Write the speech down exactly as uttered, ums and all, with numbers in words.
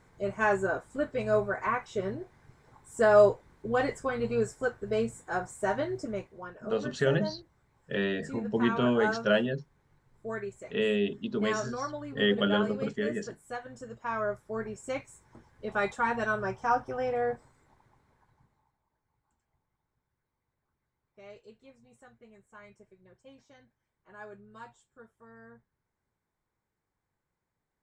it has a flipping over action. So what it's going to do is flip the base of seven to make one over Dos opciones eh, un poquito extrañas. forty-six. Eh, y tú me dices eh, cuál de los dos prefieres. But seven to the power of forty-six. If I try that on my calculator, okay, it gives me something in scientific notation, and I would much prefer